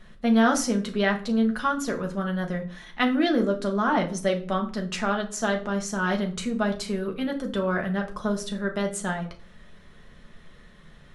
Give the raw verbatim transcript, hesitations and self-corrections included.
They now seemed to be acting in concert with one another, and really looked alive as they bumped and trotted side by side and two by two in at the door and up close to her bedside.